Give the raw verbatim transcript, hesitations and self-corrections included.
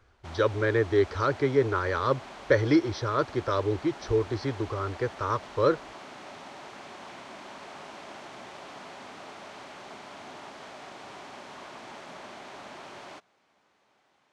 جب میں نے دیکھا کہ یہ نایاب پہلی اشاعت کتابوں کی چھوٹی سی دکان کے طاق پر